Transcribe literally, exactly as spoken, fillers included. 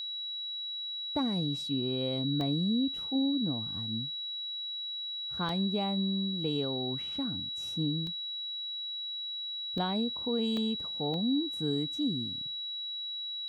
待雪没初暖，寒烟柳上青。来窥童子髻，